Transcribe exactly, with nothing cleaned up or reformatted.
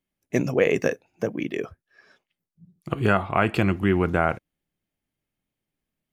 in the way that that we do. Yeah, I can agree with that.